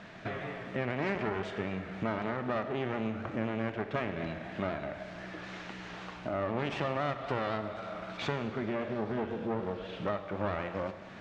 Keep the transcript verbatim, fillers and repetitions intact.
in an interesting manner, but even in an entertaining manner. Uh, we shall not uh, soon forget your visit with us, Doctor White. Uh,